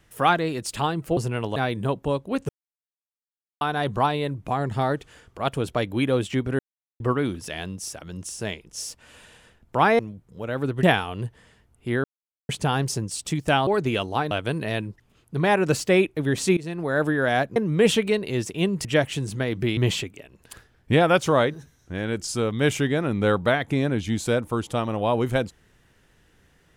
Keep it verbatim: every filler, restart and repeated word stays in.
Friday, it's time for an Illini Notebook with the Illini Brian Barnhart, brought to us by Guido's Jupiter, Barus, and Seven Saints. Brian, whatever the down, here first time since two thousand for the Illini eleven, and no matter the state of your season, wherever you're at, and Michigan is in projections may be Michigan. Yeah, that's right. And it's uh, Michigan, and they're back in, as you said, first time in a while. We've had